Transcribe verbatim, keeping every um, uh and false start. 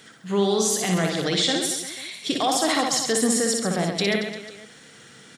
rules and regulations. He also helps businesses prevent data